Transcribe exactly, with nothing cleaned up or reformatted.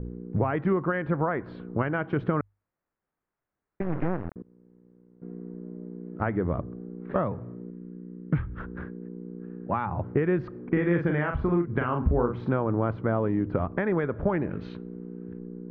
Why do a grant of rights? Why not just own it? I give up. Bro. Wow. It is it is an absolute downpour of snow in West Valley, Utah. Anyway, the point is,